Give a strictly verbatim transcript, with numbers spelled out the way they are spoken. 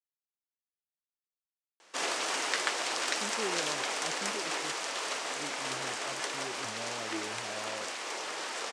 think it, um, I think it was just we, we had absolutely no idea how